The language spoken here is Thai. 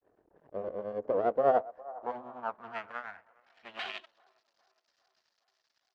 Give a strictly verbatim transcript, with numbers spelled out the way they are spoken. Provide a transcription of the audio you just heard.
เออเออแต่ว่าก็